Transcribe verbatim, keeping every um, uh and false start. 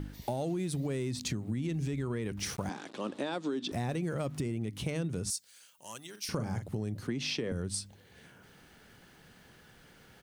Always ways to reinvigorate a track. On average, adding or updating a canvas on your track will increase shares